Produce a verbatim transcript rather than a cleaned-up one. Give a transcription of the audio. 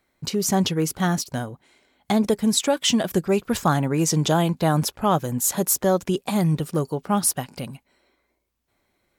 Two centuries passed, though, and the construction of the great refineries in Giant Downs Province had spelled the end of local prospecting.